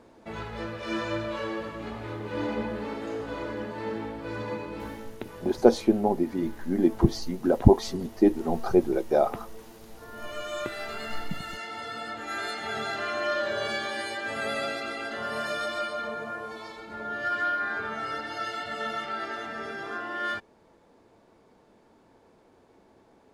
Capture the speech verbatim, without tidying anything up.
Le stationnement des véhicules est possible à proximité de l'entrée de la gare.